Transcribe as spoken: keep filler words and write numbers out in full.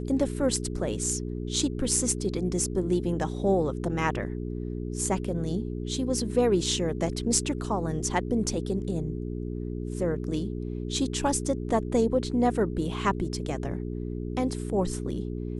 In the first place, she'd persisted in disbelieving the whole of the matter. Secondly, she was very sure that Mister Collins had been taken in. Thirdly, she trusted that they would never be happy together. And fourthly,